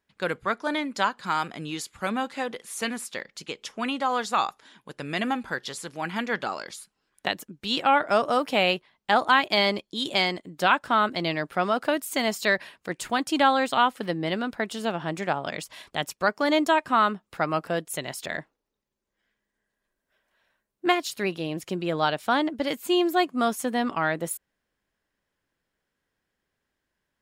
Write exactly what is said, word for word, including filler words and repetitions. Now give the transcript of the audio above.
Go to brooklinen dot com and use promo code SINISTER to get twenty dollars off with a minimum purchase of one hundred dollars. That's B R O O K L I N E N dot com and enter promo code SINISTER for twenty dollars off with a minimum purchase of one hundred dollars. That's brooklinen dot com, promo code SINISTER. Match three games can be a lot of fun, but it seems like most of them are the same.